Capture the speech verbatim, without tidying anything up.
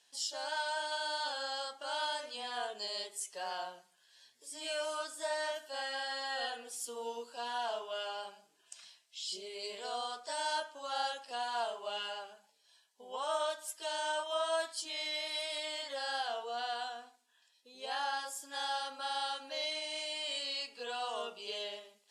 Szapanianecka z Józefem słuchała, sierota płakała, łocka ocierała, jasna mamy grobie.